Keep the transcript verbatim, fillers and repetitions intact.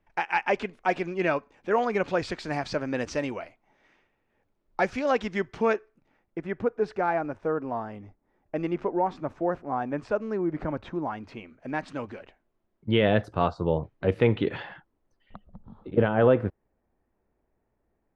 I, I can, I can, you know, they're only going to play six and a half, seven minutes anyway. I feel like if you put, if you put this guy on the third line and then you put Ross on the fourth line, then suddenly we become a two-line team, and that's no good. Yeah, it's possible. I think, you know, I like the